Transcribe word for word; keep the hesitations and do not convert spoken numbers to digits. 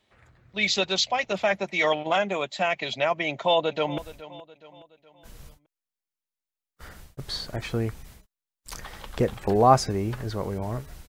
Lisa, despite the fact that the Orlando attack is now being called a dom... Oops, actually, get velocity is what we want.